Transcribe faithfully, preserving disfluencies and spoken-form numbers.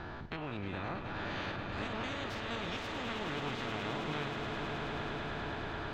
상황입니다.